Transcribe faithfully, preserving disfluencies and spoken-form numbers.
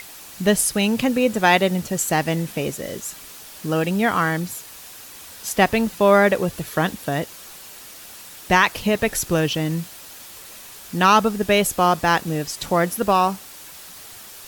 The swing can be divided into seven phases: loading your arms, stepping forward with the front foot, back hip explosion, knob of the baseball bat moves towards the ball,